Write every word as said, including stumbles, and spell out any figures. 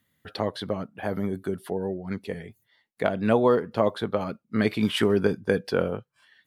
talks about having a good four oh one k. God nowhere talks about making sure that that uh,